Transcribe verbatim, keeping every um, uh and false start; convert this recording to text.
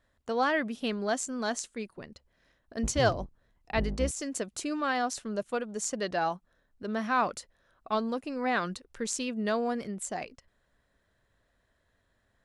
The latter became less and less frequent, until, at a distance of two miles from the foot of the citadel, the Mahout, on looking round, perceived no one in sight.